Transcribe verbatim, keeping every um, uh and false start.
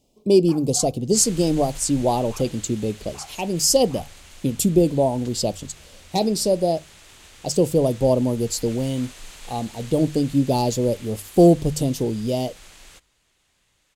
maybe even Gesicki. But this is a game where I can see Waddle taking two big plays. Having said that, you know, two big, long receptions. Having said that, I still feel like Baltimore gets the win. Um, I don't think you guys are at your full potential yet.